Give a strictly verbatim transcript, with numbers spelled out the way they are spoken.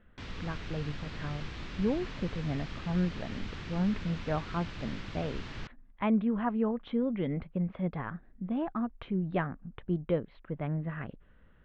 Black Lady Hotel, you're sitting in a convent won't make your husband safe. And you have your children to consider. They are too young to be dosed with anxiety.